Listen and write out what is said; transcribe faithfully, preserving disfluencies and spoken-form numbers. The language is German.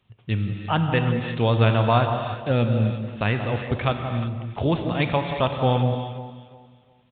im Anwendungsstore seiner Wahl, ähm, sei es auf bekannten großen Einkaufsplattformen